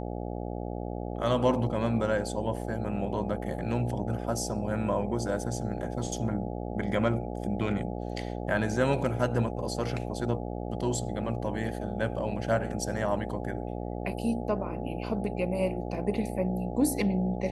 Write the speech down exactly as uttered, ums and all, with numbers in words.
انا برضو كمان بلاقي صعوبة في فهم الموضوع ده، كأنهم فاقدين حاسة مهمة او جزء اساسي من احساسهم ال- بالجمال في الدنيا. يعني ازاي ممكن حد ما تأثرش القصيدة بتوصف جمال طبيعي خلاب او مشاعر انسانية عميقة كده؟ أكيد طبعا، يعني حب الجمال والتعبير الفني جزء من